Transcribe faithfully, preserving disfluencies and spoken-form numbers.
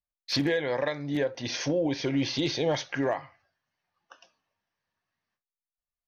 Si belle rendit à Tisfou, et celui-ci s'émascula.